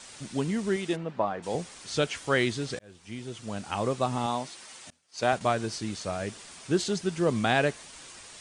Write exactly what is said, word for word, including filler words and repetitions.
when you read in the Bible such phrases as Jesus went out of the house, sat by the seaside, this is the dramatic